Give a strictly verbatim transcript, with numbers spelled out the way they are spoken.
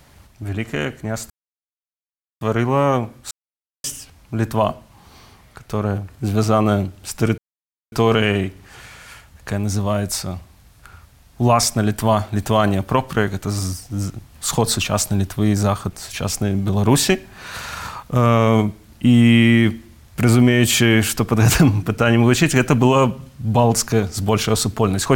Великое княжество творило Литва, которая связана с территорией, какая называется властная Литва, Литвания проприя, это сход сучасной Литвы и заход сучасной Беларусі. І, розуміючи, що під цим питанням вивчити, це була балтська збільшена супольність.